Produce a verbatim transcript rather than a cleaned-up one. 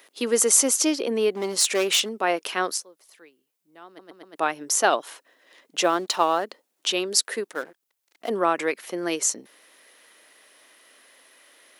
He was assisted in the administration by a council of three, nominated by himself, John Todd, James Cooper, and Roderick Finlayson.